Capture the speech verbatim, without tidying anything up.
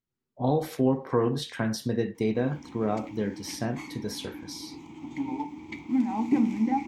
All four probes transmitted data throughout their descent to the surface.